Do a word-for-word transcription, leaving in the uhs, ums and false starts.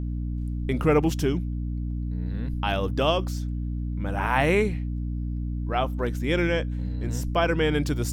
Incredibles two, mm-hmm. Isle of Dogs, Mirai, Ralph Breaks the Internet, mm-hmm. and Spider-Man Into the